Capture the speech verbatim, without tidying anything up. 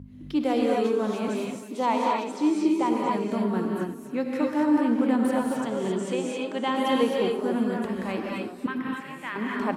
किदायो गणेश जाय श्री सीतानिजों दंमोन यक्षगान रिंगुदामसाफोरजों मोनसे गोदान जोलैखौ फोरोंनो थाखाय माखासे दान